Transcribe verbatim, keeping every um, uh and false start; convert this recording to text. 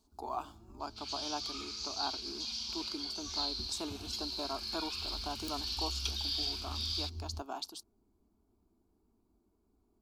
vaikkapa Eläkeliitto ry-tutkimusten tai selvitysten perusteella tämä tilanne koskee, kun puhutaan iäkkäästä väestöstä.